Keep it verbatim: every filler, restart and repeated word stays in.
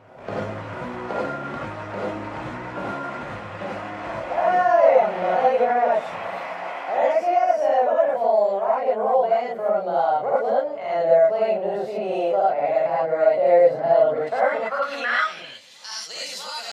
Thank you very much. Next, yes, a wonderful rock and roll band from uh, Brooklyn, and they're playing new C D. Look, I got a copy right there. It's entitled Return to Cookie Mountain.